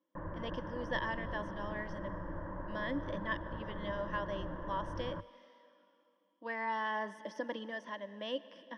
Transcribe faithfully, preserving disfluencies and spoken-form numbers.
and they could lose that one hundred thousand dollars in a month and not even know how they lost it. Whereas if somebody knows how to make one